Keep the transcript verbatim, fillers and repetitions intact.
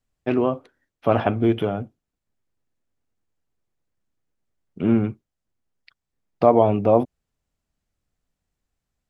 حلوة، فأنا حبيته يعني. امم. طبعا ده أفضل.